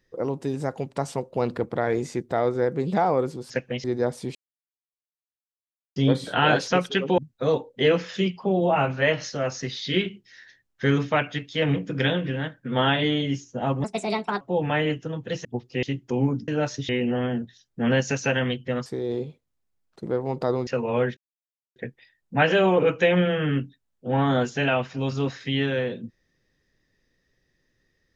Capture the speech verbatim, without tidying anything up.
ela utilizar a computação quântica pra isso e tal, é bem da hora se você Você pensa. de assistir. Eu Sim, acho, eu ah, acho que só que, você vai. tipo, eu, eu fico averso a assistir pelo fato de que é muito grande, né? Mas algumas As pessoas já me falam, pô, mas tu não precisa, porque de tudo precisa assistir, não, não necessariamente tem uma Se tiver vontade um dia. sequência lógica. Mas eu, eu tenho um- uma, sei lá, uma filosofia